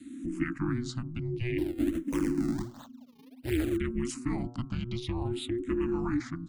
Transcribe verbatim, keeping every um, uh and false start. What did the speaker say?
Victories have been gained. And it was felt that they deserve some commemoration